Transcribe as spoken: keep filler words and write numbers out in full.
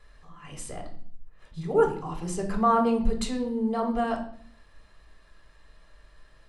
I said. "You're the officer commanding platoon number..."